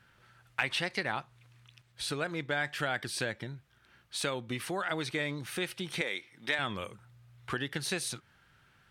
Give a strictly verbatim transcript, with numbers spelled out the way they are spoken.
I checked it out. So let me backtrack a second. So before I was getting fifty K download, pretty consistent.